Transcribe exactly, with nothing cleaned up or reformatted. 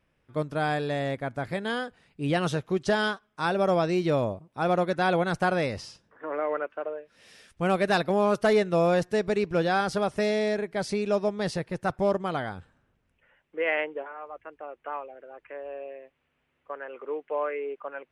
contra el eh, Cartagena y ya nos escucha Álvaro Vadillo. Álvaro, ¿qué tal? Buenas tardes. Hola, buenas tardes. Bueno, ¿qué tal? ¿Cómo está yendo este periplo? Ya se va a hacer casi los dos meses que estás por Málaga. Bien, ya bastante adaptado. La verdad es que con el grupo y con el